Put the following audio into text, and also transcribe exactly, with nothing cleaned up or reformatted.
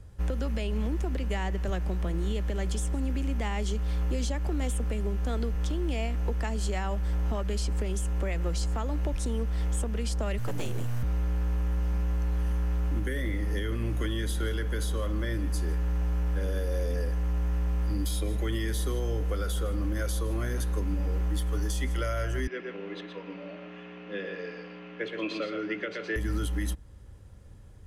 Tudo bem, muito obrigada pela companhia, pela disponibilidade. E eu já começo perguntando quem é o cardeal Robert Francis Prevost. Fala um pouquinho sobre o histórico dele. Bem, eu não conheço ele pessoalmente. É, só conheço pelas suas nomeações como bispo de Chiclayo e depois como é, responsável de Castelho dos Bispos.